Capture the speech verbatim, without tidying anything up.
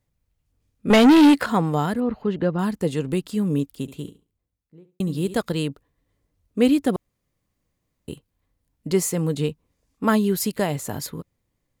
मैंने एक हमवार और खुशगवार तजुर्बे की उम्मीद की थी, लेकिन ये तकरीब मेरी तबाही जिससे मुझे मायूसी का एहसास हुआ।